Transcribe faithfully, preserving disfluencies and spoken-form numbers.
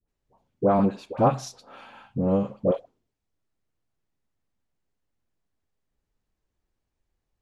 gar nicht passt. Ne?